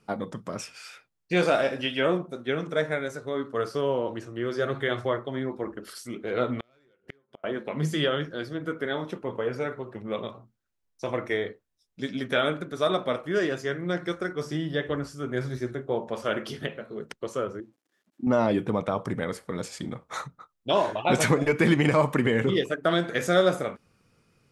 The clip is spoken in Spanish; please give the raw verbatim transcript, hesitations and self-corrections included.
Ah, no te pases. Sí, o sea, eh, yo, yo, era un- yo era un tryhard en ese juego y por eso mis amigos ya no querían jugar conmigo porque pues, era nada divertido para ellos. Para mí sí, a mí, a mí sí me entretenía mucho, pero para ellos era porque, no, no. O sea, porque li- literalmente empezaba la partida y hacían una que otra cosilla y ya con eso tenía suficiente como para saber quién era, güey, cosas así. Nah, yo te mataba primero si fuera el asesino. No, ajá, Este, exacto. yo te eliminaba Sí, primero. exactamente, esa era la estrategia.